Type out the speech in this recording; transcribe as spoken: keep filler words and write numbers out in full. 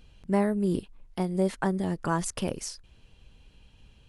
Marry me and live under a glass case.